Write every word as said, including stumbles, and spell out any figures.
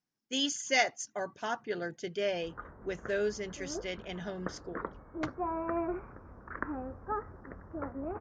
These sets are popular today with those interested in homeschool.